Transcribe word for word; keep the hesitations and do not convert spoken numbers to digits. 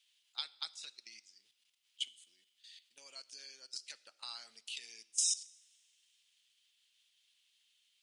I, I took it easy, truthfully. You know what I did? I just kept an eye on the kids.